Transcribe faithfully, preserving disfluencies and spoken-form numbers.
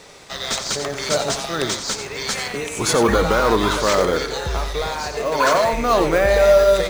What's up with that battle this Friday? Oh, I don't know, man. Uh,